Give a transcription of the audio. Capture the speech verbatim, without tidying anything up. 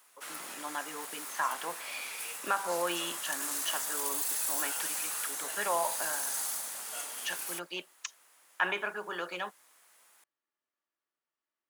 non avevo pensato, ma poi cioè, non ci avevo in questo momento riflettuto, però eh, cioè quello che a me proprio quello che non